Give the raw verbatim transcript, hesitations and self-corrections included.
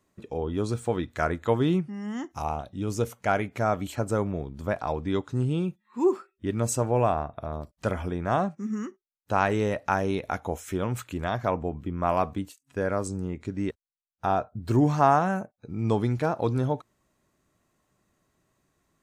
o Jozefovi Karikovi hmm. a Jozef Karika, vychádzajú mu dve audioknihy. Uh. Jedna sa volá uh, Trhlina. Uh-huh. Tá je aj ako film v kinách, alebo by mala byť teraz niekedy. A druhá novinka od neho,